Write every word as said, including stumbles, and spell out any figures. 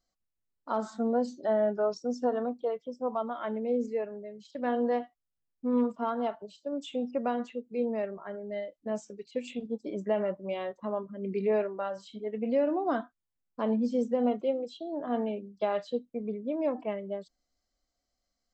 Aslında e, doğrusunu söylemek gerekirse o bana anime izliyorum demişti. Ben de hmm, falan yapmıştım. Çünkü ben çok bilmiyorum anime nasıl bir tür. Çünkü hiç izlemedim yani. Tamam hani biliyorum bazı şeyleri biliyorum ama hani hiç izlemediğim için hani gerçek bir bilgim yok yani.